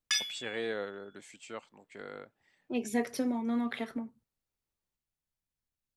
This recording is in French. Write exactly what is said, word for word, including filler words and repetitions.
empirer euh, le futur. Donc, euh, Exactement. Non, non, clairement.